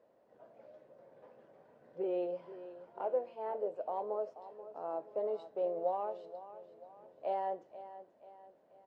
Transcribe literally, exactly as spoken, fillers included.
The other hand is almost uh, finished being washed, and